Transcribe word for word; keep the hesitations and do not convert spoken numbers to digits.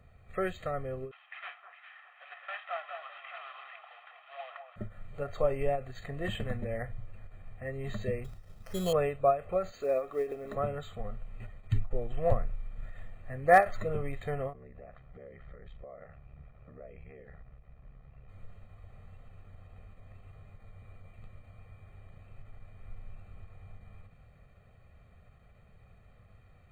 First time it was true. That's why you add this condition in there, and you say accumulate by plus cell greater than minus one equals one. And that's going to return only that very first bar right here.